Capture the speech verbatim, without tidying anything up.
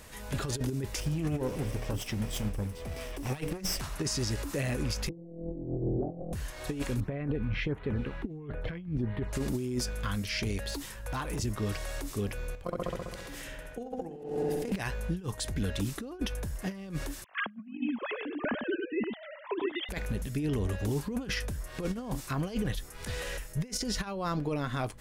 because of the material of the costume at some point. I like this. This is it. Uh, these t- so you can bend it and shift it into all kinds of different ways and shapes. That is a good, good point. Overall, the figure looks bloody good. Um, expecting it to be a load of old rubbish, but no, I'm liking it. This is how I'm going to have